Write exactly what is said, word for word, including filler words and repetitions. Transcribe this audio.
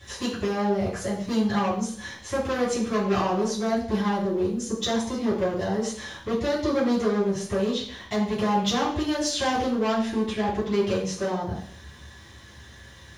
Thick bare legs and thin arms separating from the others went behind the rings, adjusted her bodice, returned to the middle of the stage, and began jumping and striking one foot rapidly against the other.